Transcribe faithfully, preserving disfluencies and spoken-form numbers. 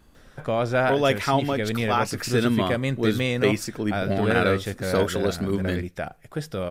cosa, or like cioè, how much classic cinema was basically born out of socialist movement. E questo